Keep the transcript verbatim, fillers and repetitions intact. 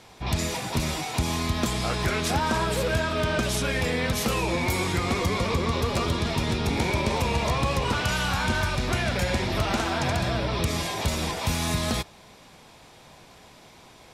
A good times never seem so good. Oh, I've been inclined.